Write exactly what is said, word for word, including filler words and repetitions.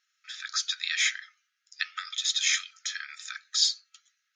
fix to the issue, and not just a short-term fix.